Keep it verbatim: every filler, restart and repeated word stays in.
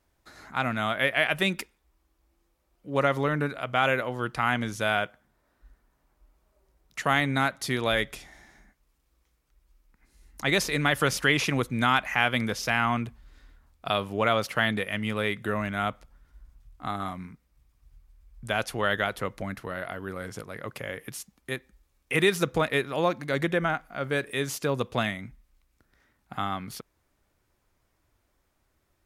I don't know. I, I think what I've learned about it over time is that trying not to like, I guess in my frustration with not having the sound of what I was trying to emulate growing up, um, that's where I got to a point where I, I realized that like, okay, it's, it, it is the play. It, a good amount of it is still the playing. Um, so